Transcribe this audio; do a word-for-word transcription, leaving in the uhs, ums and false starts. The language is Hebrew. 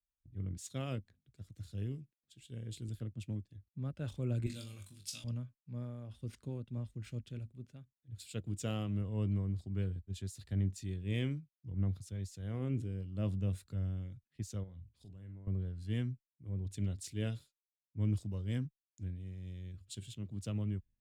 ניהול המשחק, לקחת אחריות, אני חושב שיש לזה חלק משמעותי. מה אתה יכול להגיד על הקבוצה? מה החוזקות, מה החולשות של הקבוצה? אני חושב שהקבוצה מאוד מאוד מחוברת. זה שיש שחקנים צעירים, באמנם חסרי ניסיון, זה לאו דווקא חיסרון. אנחנו באים מאוד רעבים, מאוד רוצים להצליח, מאוד מחוברים, ואני חושב שיש לנו קבוצה מאוד מיוחדת.